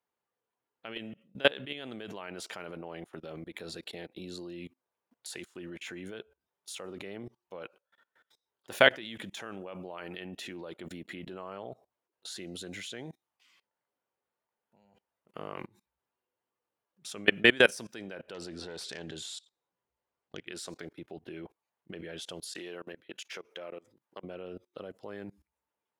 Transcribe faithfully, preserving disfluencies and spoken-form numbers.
I mean, that being on the midline is kind of annoying for them because they can't easily safely retrieve it at the start of the game. But the fact that you could turn Webline into like a V P denial seems interesting. Um, so maybe, maybe that's something that does exist and is like is something people do. Maybe I just don't see it, or maybe it's choked out of a meta that I play in.